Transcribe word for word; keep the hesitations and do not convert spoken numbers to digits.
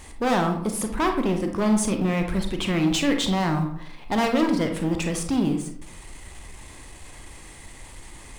Well, it's the property of the Glen Saint Mary Presbyterian Church now, and I rented it from the trustees.